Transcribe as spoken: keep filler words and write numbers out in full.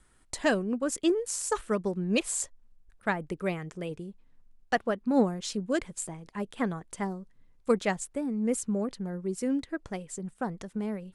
tone was insufferable, miss," cried the grand lady. But what more she would have said I cannot tell, for just then Miss Mortimer resumed her place in front of Mary.